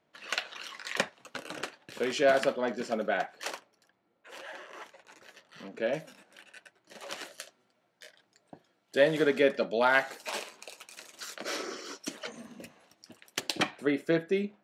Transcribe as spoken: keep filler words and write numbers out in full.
Place your ass up like this on the back. Okay. Then you're gonna get the black three fifty.